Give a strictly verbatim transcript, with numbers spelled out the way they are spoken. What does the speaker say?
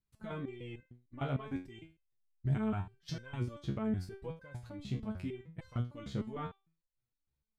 מה למדתי מהשנה הזאת שבה אני עושה פודקאסט, חמישים פרקים, אחד כל שבוע.